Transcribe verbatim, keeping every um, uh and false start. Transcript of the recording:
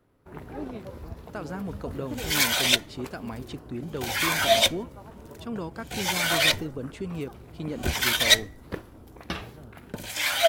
Tạo ra một cộng đồng trong ngành công nghiệp chế tạo máy trực tuyến đầu tiên tại Hàn Quốc, trong đó các chuyên gia đưa ra tư vấn chuyên nghiệp khi nhận được yêu cầu.